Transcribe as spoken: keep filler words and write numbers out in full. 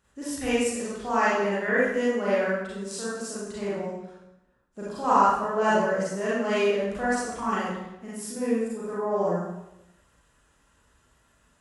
This paste is applied in a very thin layer to the surface of the table. The cloth or leather is then laid and pressed upon it and smoothed with a roller.